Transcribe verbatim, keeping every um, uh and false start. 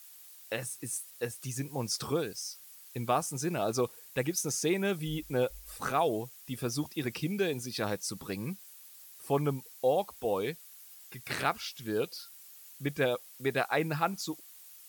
es ist, es, die sind monströs. Im wahrsten Sinne. Also, da gibt es eine Szene, wie eine Frau, die versucht, ihre Kinder in Sicherheit zu bringen, von einem Orkboy gekrapscht wird, mit der, mit der einen Hand so